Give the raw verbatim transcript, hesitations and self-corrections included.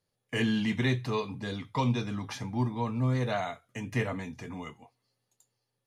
El libreto del Conde de Luxemburgo no era enteramente nuevo.